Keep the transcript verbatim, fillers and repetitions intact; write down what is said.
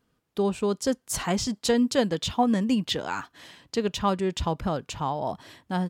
多说，这才是真正的超能力者啊。这个钞就是钞票的钞哦。那